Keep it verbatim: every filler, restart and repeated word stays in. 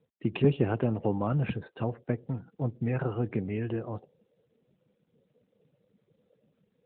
Die Kirche hat ein romanisches Taufbecken und mehrere Gemälde aus